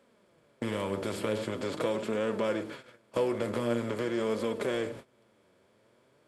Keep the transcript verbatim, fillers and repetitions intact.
You know, with this, especially with this culture, everybody holding a gun in the video is okay.